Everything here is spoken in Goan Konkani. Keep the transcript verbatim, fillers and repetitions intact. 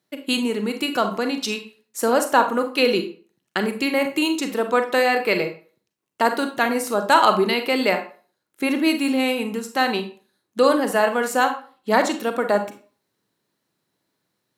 ही निर्मिती कंपनीची सहस्थापणूक केली आनी तिणें तीन चित्रपट तयार केले, तातूंत ताणी स्वता अभिनय केल्ल्या फिर भी दिल है हिंदुस्तानी दोन हजार वर्सा ह्या चित्रपटांत